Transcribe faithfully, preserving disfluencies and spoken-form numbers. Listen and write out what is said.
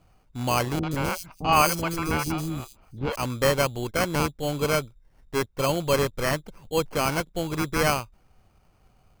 मालूम है आलमनी लगी ही जे अंबे दा बूटा नहीं पोंगरग ते त्रऊं बरे परैंत ओ चानक पोंगरी पिया।